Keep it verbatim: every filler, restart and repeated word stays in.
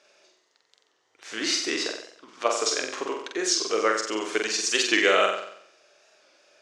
wichtig, was das Endprodukt ist? Oder sagst du, für dich ist wichtiger,